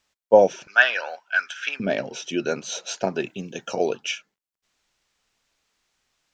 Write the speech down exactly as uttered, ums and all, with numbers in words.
Both male and female students study in the college.